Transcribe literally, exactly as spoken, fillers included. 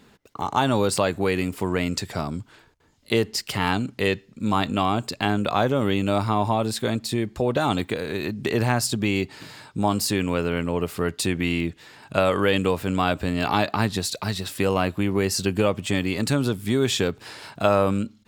I know it's like waiting for rain to come. It can, it might not, and I don't really know how hard it's going to pour down. It it, it has to be monsoon weather in order for it to be uh, rained off, in my opinion. I, I just I just feel like we wasted a good opportunity in terms of viewership. Um,